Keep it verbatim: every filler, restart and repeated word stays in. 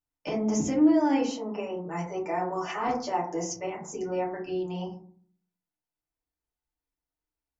In the simulation game, I think I will hijack this fancy Lamborghini.